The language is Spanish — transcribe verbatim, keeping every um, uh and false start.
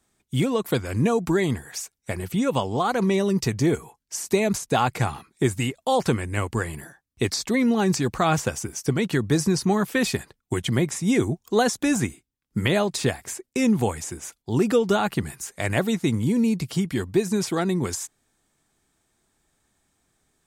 You look for the no-brainers. And if you have a lot of mailing to do, Stamps dot com is the ultimate no-brainer. It streamlines your processes to make your business more efficient, which makes you less busy. Mail checks, invoices, legal documents, and everything you need to keep your business running with